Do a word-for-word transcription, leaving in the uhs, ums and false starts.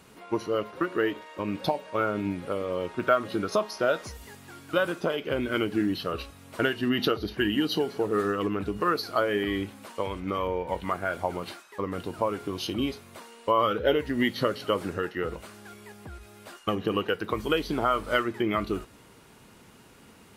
with a crit rate on top and uh, crit damage in the substats, let it take an energy recharge. Energy recharge is pretty useful for her elemental burst. I don't know off my head how much elemental particles she needs, but energy recharge doesn't hurt you at all. Now we can look at the constellation, have everything until